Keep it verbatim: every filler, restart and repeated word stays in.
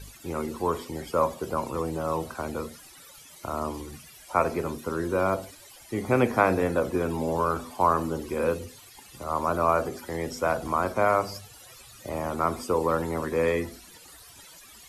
you know, your horse and yourself that don't really know kind of um, how to get them through that, you're going to kind of end up doing more harm than good. Um, I know I've experienced that in my past, and I'm still learning every day.